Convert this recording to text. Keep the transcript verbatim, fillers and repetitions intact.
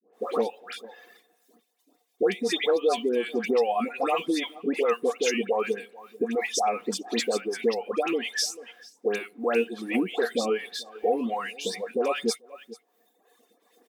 Basically, because of the, the draw, and, and obviously people are frustrated by the, the mixed balance of the two sides of the draw, but that makes the relatively weak personalities all the more interesting. Like, they're like this,